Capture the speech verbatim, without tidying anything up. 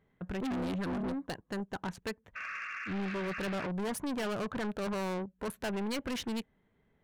Prečo nie, že možno t- tento aspekt mi bolo treba objasniť, ale okrem toho postavy mne prišli